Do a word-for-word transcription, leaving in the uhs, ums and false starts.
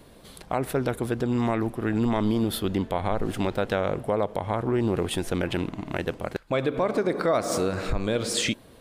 Altfel, dacă vedem numai lucruri, numai minusul din pahar, jumătatea goală a paharului, nu reușim să mergem mai departe. Mai departe de casă a mers și